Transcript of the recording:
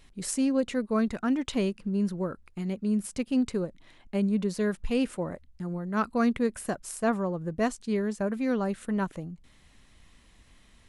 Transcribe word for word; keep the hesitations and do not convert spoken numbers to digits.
You see, what you're going to undertake means work, and it means sticking to it, and you deserve pay for it, and we're not going to accept several of the best years out of your life for nothing.